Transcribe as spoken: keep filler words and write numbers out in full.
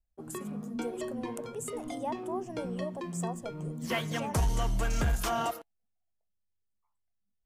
Кстати, девушка на нее подписана, и я тоже на нее подписался. Я ем головы назад.